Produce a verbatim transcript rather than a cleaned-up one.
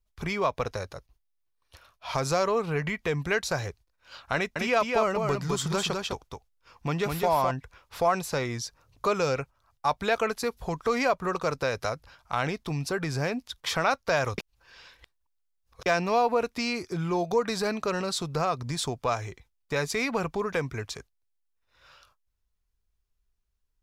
Free वापरता येतात. हजारो रेडी टेम्पलेट्स आहेत आणि ती आपण बदलू सुद्धा शकतो. म्हणजे font, font size, colour, आपल्याकडचे फोटोही upload करता येतात आणि तुमचं डिझाईन क्षणात तयार होतं. कॅनवावरती लोगो डिझाईन करणं सुद्धा अगदी सोपं आहे. त्याचेही भरपूर टेम्पलेट्स आहेत.